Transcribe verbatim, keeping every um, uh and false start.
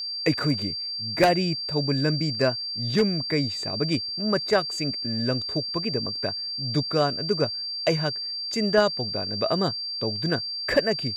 ꯑꯩꯈꯣꯏꯒꯤ ꯒꯥꯔꯤ ꯊꯧꯕ ꯂꯝꯕꯤꯗ ꯌꯨꯝ-ꯀꯩ ꯁꯥꯕꯒꯤ ꯃꯆꯥꯛꯁꯤꯡ ꯂꯪꯊꯣꯛꯄꯒꯤꯗꯃꯛꯇ ꯗꯨꯀꯥꯟ ꯑꯗꯨꯒ ꯑꯩꯍꯥꯛ ꯆꯤꯟꯗꯥ-ꯄꯥꯎꯗꯥꯅꯕ ꯑꯃ ꯇꯧꯗꯨꯅ ꯈꯠꯅꯈꯤ ꯫